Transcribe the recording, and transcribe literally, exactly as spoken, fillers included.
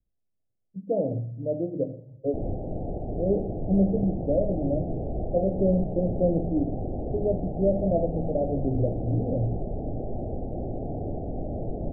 Então, uma dúvida. Eu, eu comecei de série, né? Estava pensando que você já assistiu essa nova temporada do Brasileiro?